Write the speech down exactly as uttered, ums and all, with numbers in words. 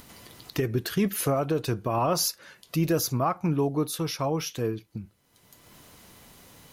Der Betrieb förderte Bars, die das Markenlogo zur Schau stellten.